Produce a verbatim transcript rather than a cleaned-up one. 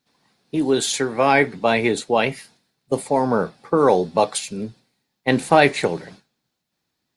He was survived by his wife, the former Pearl Buxton, and five children.